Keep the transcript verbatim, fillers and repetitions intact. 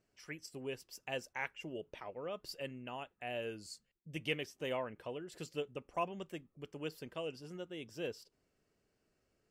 treats the wisps as actual power-ups and not as the gimmicks they are in colors. Because the, the problem with the with the wisps in colors isn't that they exist.